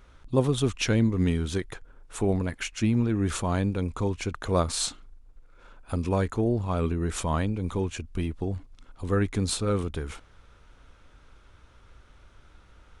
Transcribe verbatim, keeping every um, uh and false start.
Lovers of chamber music form an extremely refined and cultured class, and like all highly refined and cultured people, are very conservative.